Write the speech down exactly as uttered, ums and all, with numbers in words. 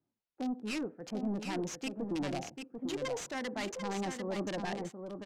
Thank you for taking the time to speak with me today. Could you get us started by telling us a little bit about yourself?